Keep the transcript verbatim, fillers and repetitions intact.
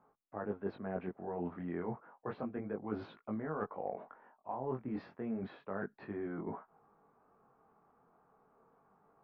part of this magic worldview, or something that was a miracle. All of these things start to